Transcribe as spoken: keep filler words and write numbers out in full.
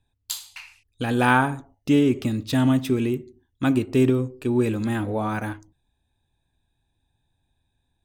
Lala tye i kin cam acholi ma kitedo ki welo me awora.